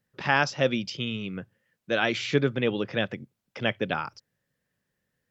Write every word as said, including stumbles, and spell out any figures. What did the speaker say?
pass heavy team that I should have been able to connect the connect the dots.